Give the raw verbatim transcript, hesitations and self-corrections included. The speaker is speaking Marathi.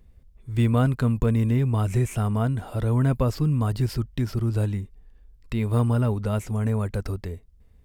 विमान कंपनीने माझे सामान हरवण्यापासून माझी सुट्टी सुरू झाली तेव्हा मला उदासवाणे वाटत होते.